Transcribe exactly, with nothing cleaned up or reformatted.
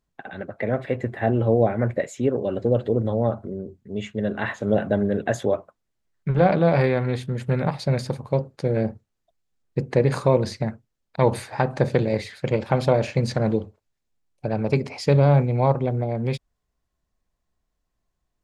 انا بتكلم في حته، هل هو عمل تاثير ولا تقدر تقول ان هو م- مش من الاحسن، لا ده من الاسوأ؟ لا لا، هي مش مش من أحسن الصفقات آه، في التاريخ خالص يعني، أو في حتى في العش في الخمسة وعشرين سنة دول. فلما تيجي تحسبها، نيمار لما مشي